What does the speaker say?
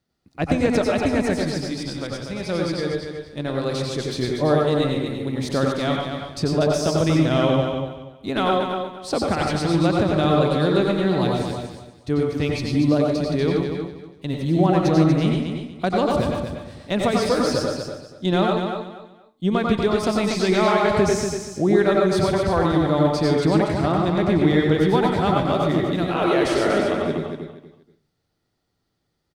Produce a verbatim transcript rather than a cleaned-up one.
I think that's I think that's actually some decent advice. I think it's always good in a relationship to, or in a, when you're starting out, to let somebody know, you know, subconsciously let them know, like, you're living your life, doing things you like to do, and if you want to join me, I'd love that. And vice versa. You know, you might be doing something, she's like, oh, I got this weird ugly sweater party I'm going to. Do you want to come? It might be weird, but if you want to come, I'd love you. You know, oh yeah, sure, I'd love you.